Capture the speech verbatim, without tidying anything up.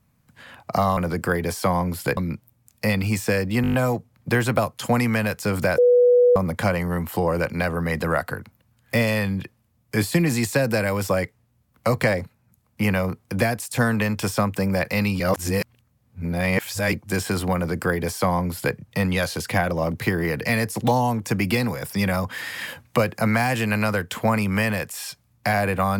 uh, one of the greatest songs. That, um, and he said, you know, there's about twenty minutes of that on the cutting room floor that never made the record. And as soon as he said that, I was like, okay, you know, that's turned into something that any yells it. Like, this is one of the greatest songs that in Yes's catalog, period. And it's long to begin with, you know. But imagine another twenty minutes added on